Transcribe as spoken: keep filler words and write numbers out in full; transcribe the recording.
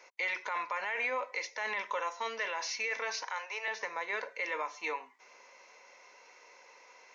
El campanario está en el corazón de las sierras andinas de mayor elevación.